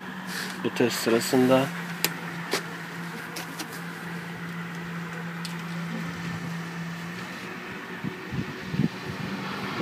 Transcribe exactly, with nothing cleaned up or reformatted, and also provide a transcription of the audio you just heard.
Bu test sırasında